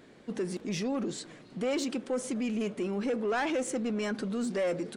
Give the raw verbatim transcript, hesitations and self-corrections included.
multas e juros, desde que possibilitem o regular recebimento dos débitos